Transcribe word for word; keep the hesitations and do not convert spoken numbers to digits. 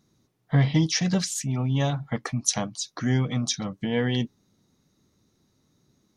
Her hatred of Celia, her contempt, grew into a very